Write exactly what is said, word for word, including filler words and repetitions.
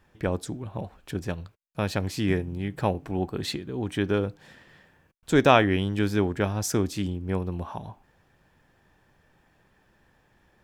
标注了齁，就这样。那详细的你去看我部落格写的，我觉得最大的原因就是我觉得它设计没有那么好。